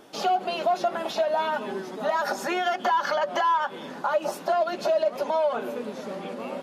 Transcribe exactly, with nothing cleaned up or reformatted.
מראש הממשלה להחזיר את ההחלטה ההיסטורית של אתמול.